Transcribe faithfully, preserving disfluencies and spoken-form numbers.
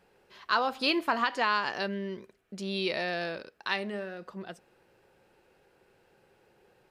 Aber auf jeden Fall hat da ähm, die äh, eine, also